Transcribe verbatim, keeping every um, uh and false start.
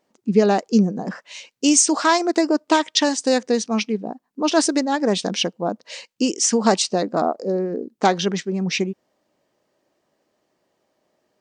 i wiele innych. I słuchajmy tego tak często, jak to jest możliwe. Można sobie nagrać na przykład i słuchać tego, yy, tak, żebyśmy nie musieli